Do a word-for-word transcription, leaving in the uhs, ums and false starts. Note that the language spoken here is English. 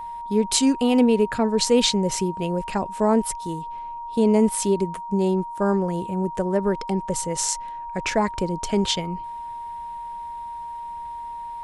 Your two animated conversation this evening with Count Vronsky, he enunciated the name firmly and with deliberate emphasis, attracted attention.